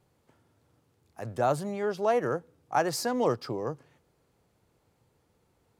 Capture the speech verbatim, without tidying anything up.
A dozen years later, I had a similar tour,